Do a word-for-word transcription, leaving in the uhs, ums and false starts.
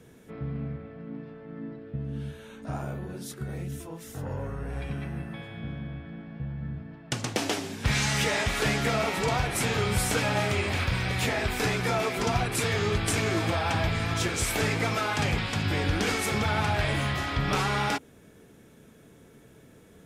I was grateful for it. Can't think of what to say, can't think of what to do. I just think I might be losing my mind.